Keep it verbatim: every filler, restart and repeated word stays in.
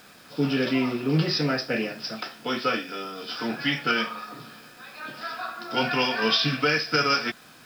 Pugile di lunghissima esperienza. Poi sai, eh, sconfitte contro Sylvester e